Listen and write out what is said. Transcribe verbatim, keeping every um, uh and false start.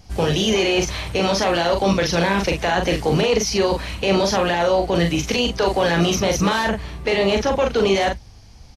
con líderes, hemos hablado con personas afectadas del comercio, hemos hablado con el distrito, con la misma SMART, pero en esta oportunidad